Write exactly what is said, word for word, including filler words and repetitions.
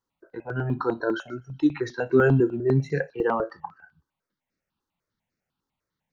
ekonomiko eta absolututik estatuaren dependentzia erabateko da.